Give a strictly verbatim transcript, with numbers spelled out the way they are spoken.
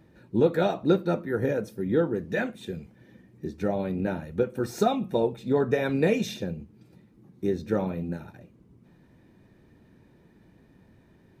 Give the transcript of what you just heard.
Look up, lift up your heads, for your redemption is drawing nigh. But for some folks, your damnation is drawing nigh.